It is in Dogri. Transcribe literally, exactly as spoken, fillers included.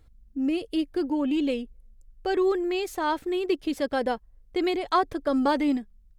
में इक गोली लेई पर हून में साफ नेईं दिक्खी सका दा ते मेरे हत्थ कंबा दे न।